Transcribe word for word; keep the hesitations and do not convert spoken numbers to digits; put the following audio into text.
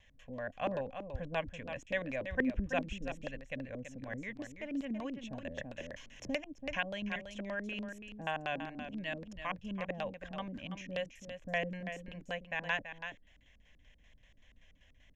for, oh, oh, presumptuous. There we go. Pretty presumptuous that it's going to go somewhere. You're just getting to know each other. So I think telling your stories, um, you know, talking about common interests, friends, things like that,